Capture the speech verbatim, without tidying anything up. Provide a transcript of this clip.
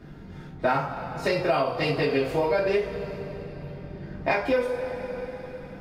Tá? Central tem T V Full H D. Aqui eu